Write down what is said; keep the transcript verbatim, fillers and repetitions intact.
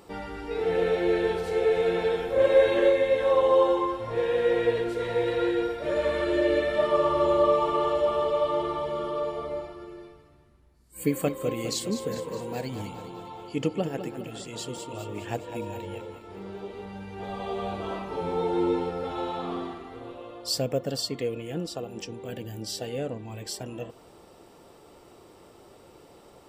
Vivat for Yesus, Verbo Maria. Hiduplah hati kudus Yesus melalui hati Maria. Sahabat Resideunian, salam jumpa dengan saya Romo Alexander.